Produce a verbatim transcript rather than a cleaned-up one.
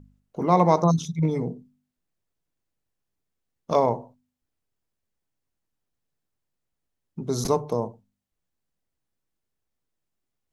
كلها على بعضها عشرين يوم. اه بالظبط اه.